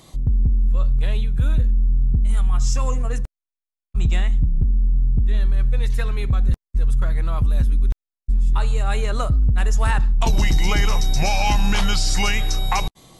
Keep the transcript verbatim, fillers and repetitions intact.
Fuck, gang, you good? Damn, my show, you know this me, gang. Damn, man, finish telling me about that that was cracking off last week with the shit. Oh yeah, oh yeah, look, now this what happened. A week later, my arm in the sling. I